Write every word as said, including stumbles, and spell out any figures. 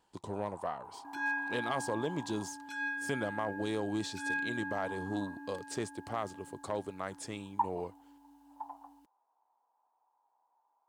the coronavirus. And also, let me just send out my well wishes to anybody who uh, tested positive for COVID nineteen or